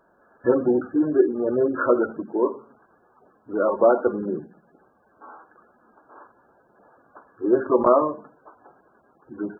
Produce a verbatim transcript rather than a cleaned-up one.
הם דרושים בענייני חג הסוכות וארבעת המינים. ויש לומר,